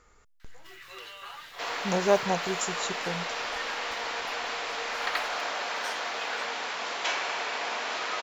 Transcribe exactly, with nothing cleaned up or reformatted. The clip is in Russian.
назад на тридцать секунд